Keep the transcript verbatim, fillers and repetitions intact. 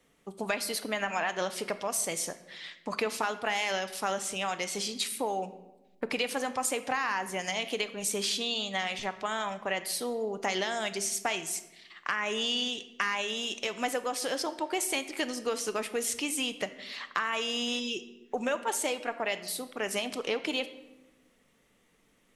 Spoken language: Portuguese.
Eu converso isso com minha namorada, ela fica possessa. Porque eu falo pra ela, eu falo assim, olha, se a gente for. Eu queria fazer um passeio pra Ásia, né? Eu queria conhecer China, Japão, Coreia do Sul, Tailândia, esses países. Aí, aí, eu, mas eu gosto, eu sou um pouco excêntrica nos gostos, eu gosto de coisa esquisita. Aí, o meu passeio pra Coreia do Sul, por exemplo, eu queria